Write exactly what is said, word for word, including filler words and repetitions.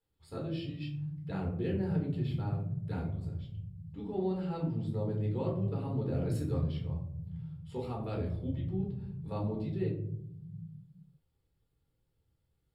صد و شش در برن همین کشور درگذشت. دوگومون هم روزنامه نگار بود و هم مدرس دانشگاه. سخنور خوبی بود و مدیر